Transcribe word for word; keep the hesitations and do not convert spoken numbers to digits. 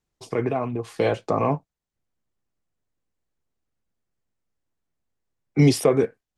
nostra grande offerta, no? Mi state...